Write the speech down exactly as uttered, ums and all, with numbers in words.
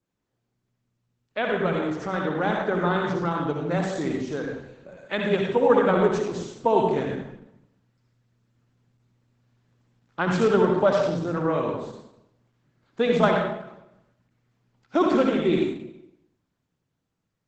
Everybody was trying to wrap their minds around the message uh, and the authority by which it was spoken. I'm sure there were questions that arose. Things like, who could he be?